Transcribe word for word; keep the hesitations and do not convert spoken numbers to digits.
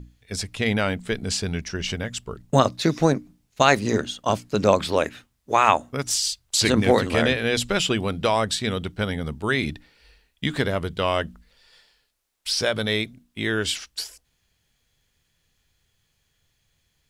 as a canine fitness and nutrition expert? Well, two point five years off the dog's life. Wow. That's significant, and especially when dogs, you know, depending on the breed, you could have a dog seven, eight years